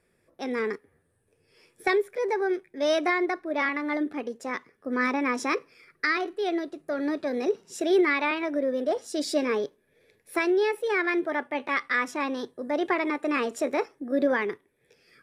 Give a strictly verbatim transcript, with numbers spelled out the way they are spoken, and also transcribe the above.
എന്നാണ്. സംസ്കൃതവും വേദാന്ത പുരാണങ്ങളും പഠിച്ച കുമാരനാശാൻ ആയിരത്തി എണ്ണൂറ്റി തൊണ്ണൂറ്റൊന്നിൽ ശ്രീനാരായണ ഗുരുവിൻ്റെ ശിഷ്യനായി. സന്യാസിയാവാൻ പുറപ്പെട്ട ആശാനെ ഉപരിപഠനത്തിന് അയച്ചത് ഗുരുവാണ്.